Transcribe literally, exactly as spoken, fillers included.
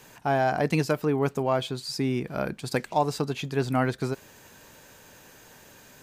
uh, I think it's definitely worth the watch just to see uh, just like all the stuff that she did as an artist, because